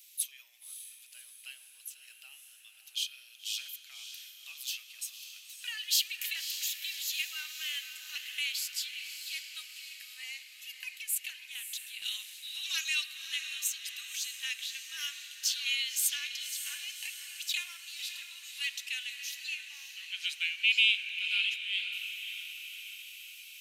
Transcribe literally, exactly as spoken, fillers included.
cują, wydają, dają owoce jadalne, mamy też e, drzewka, bardzo szeroki asortyment. Braliśmy kwiatuszki, wzięłam agreście, jedną pigwę i takie skalniaczki, o, bo mamy ogródek dosyć duży, także mam gdzie sadzić, ale tak chciałam jeszcze boróweczkę, ale już nie ma. Trochę ze znajomymi pogadaliśmy.